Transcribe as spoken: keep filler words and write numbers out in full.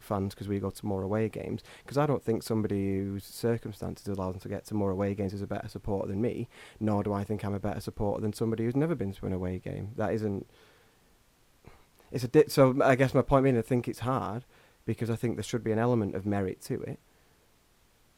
fans because we go to more away games, because I don't think somebody whose circumstances allow them to get to more away games is a better supporter than me, nor do I think I'm a better supporter than somebody who's never been to an away game. That isn't... It's a di- So I guess my point being, I think it's hard, because I think there should be an element of merit to it.